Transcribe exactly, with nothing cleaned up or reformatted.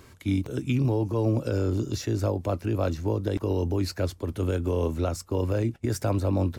i mogą się zaopatrywać w wodę koło boiska sportowego w Laskowej. Jest tam zamontowany